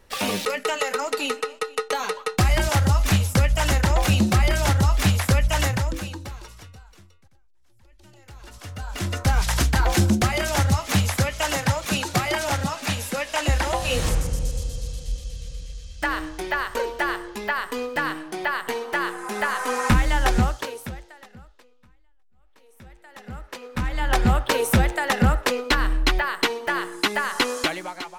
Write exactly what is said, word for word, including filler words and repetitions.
Suéltale Rocky, ta, báilalo Rocky, suéltale Rocky, báilalo Rocky, suéltale Rocky, ta, ta, ta, báilalo Rocky, suéltale Rocky, báilalo Rocky, suéltale Rocky, ta, ta, ta, ta, ta, ta, ta, ta, báilalo Rocky, suéltale Rocky, suéltale Rocky, báilalo Rocky, suéltale Rocky, ta, ta, ta, ta.